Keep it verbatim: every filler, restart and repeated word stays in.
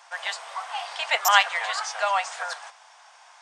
Just keep in mind you're just going for